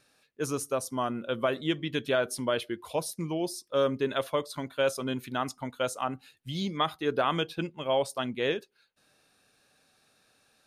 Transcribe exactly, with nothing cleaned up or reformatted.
ist es, dass man, äh, weil ihr bietet ja zum Beispiel kostenlos ähm, den Erfolgskongress und den Finanzkongress an. Wie macht ihr damit hinten raus dann Geld?